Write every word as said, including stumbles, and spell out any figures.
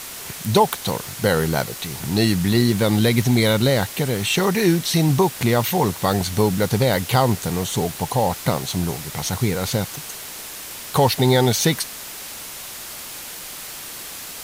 doktor Barry Laverty, nybliven legitimerad läkare, körde ut sin buckliga folkvagnsbubbla till vägkanten och såg på kartan som låg i passagerarsätet. Korsningen sex